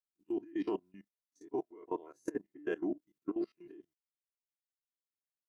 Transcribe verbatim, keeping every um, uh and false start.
Ce sont des légendes nues. C'est pourquoi pendant la scène du pédalo, il plonge nus.